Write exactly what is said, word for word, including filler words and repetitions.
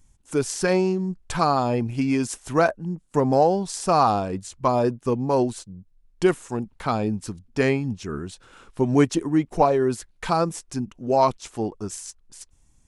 the same time he is threatened from all sides by the most different kinds of dangers, from which it requires constant watchful assistance.